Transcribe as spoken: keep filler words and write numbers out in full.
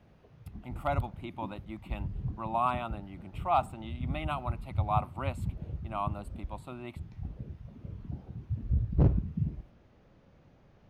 incredible people that you can rely on and you can trust, and you, you may not want to take a lot of risk, you know, on those people. So the